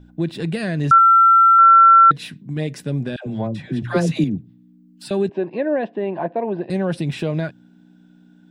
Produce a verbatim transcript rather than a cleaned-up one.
which again is which makes them then want to proceed. So it's an interesting, I thought it was an interesting show. Now,